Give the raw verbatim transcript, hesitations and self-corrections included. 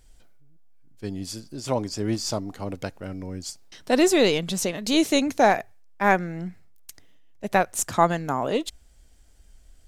venues, as long as there is some kind of background noise. That is really interesting. Do you think that um, like that's common knowledge?